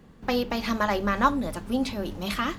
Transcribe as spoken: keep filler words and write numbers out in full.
ไปไปทำอะไรมานอกเหนือจากวิ่งเทรลอีกไหมคะ